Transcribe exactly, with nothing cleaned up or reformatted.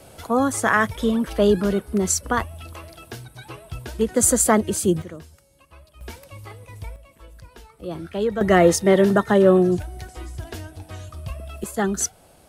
ko sa aking favorite na spot dito sa San Isidro. Ayan, kayo ba guys, meron ba kayong isang